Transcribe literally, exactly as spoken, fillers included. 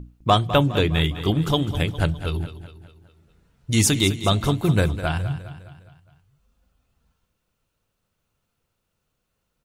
bạn trong đời này cũng không thể thành tựu. Vì sao vậy? Bạn không có nền tảng.